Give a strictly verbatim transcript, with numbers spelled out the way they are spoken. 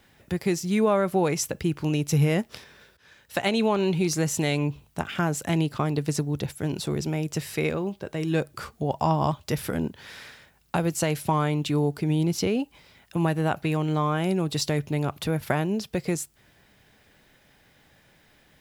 because you are a voice that people need to hear. For anyone who's listening that has any kind of visible difference or is made to feel that they look or are different, I would say find your community, and whether that be online or just opening up to a friend, because